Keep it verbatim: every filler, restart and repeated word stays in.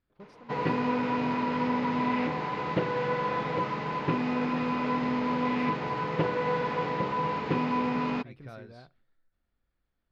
I can see that.